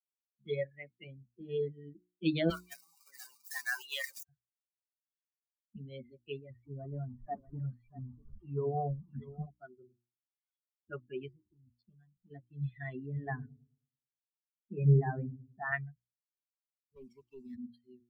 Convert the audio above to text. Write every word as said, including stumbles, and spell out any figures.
de repente él, ella dormía como con la ventana abierta y me dice que ella se iba a levantar, pero yo, no, cuando los vellos se te enchinan, que la tienes ahí en la, en la ventana, me dice que ella no se dio